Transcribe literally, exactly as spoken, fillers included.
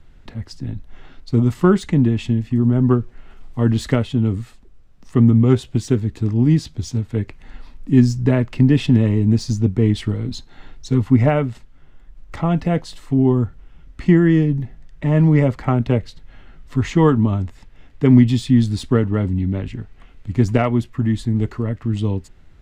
text in. So the first condition, if you remember our discussion of from the most specific to the least specific, is that condition A, and this is the base rows. So if we have context for period and we have context for short month, then we just use the spread revenue measure because that was producing the correct results.